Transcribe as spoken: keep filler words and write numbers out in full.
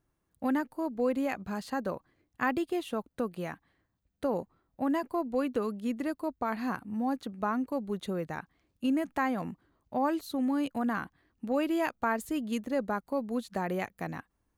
ᱚᱱᱟ ᱠᱚ ᱵᱳᱭ ᱨᱮᱭᱟᱜ ᱵᱷᱟᱥᱟ ᱫᱚ ᱟᱹᱰᱤ ᱜᱮ ᱥᱚᱠᱛᱚ ᱜᱮᱭᱟ ᱛᱚ ᱚᱱᱟ ᱠᱚ ᱵᱳᱭ ᱫᱚ ᱜᱤᱫᱽᱨᱟᱹ ᱠᱚ ᱯᱟᱲᱦᱟᱜ ᱢᱚᱸᱡᱽ ᱵᱟᱝ ᱠᱚ ᱵᱩᱡᱷᱟᱹᱣ ᱮᱫᱟ ᱤᱱᱟᱹ ᱛᱟᱭᱚᱢ ᱚᱞ ᱥᱩᱢᱟᱹᱭ ᱚᱱᱟ ᱵᱳᱭ ᱨᱮᱭᱟᱜ ᱯᱟᱹᱨᱥᱤ ᱜᱤᱫᱽᱨᱟᱹ ᱵᱟᱠᱚ ᱵᱩᱡᱽ ᱫᱟᱲᱮᱭᱟᱜ ᱠᱟᱱᱟ ᱾